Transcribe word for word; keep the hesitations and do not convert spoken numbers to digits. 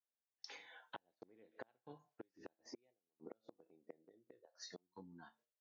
Al asumir el cargo, Luis García lo nombró superintendente de Acción Comunal.